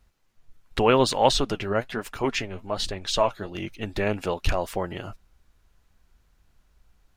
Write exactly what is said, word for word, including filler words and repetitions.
Doyle is also the director of coaching of Mustang Soccer League in Danville, California.